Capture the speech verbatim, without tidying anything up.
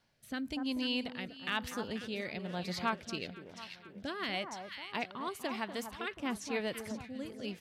something you need, I'm absolutely here and would love to talk to you. But I also have this podcast here that's completely